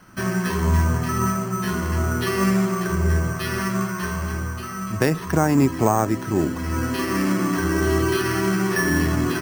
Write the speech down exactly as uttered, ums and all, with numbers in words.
Beskrajni plavi krug.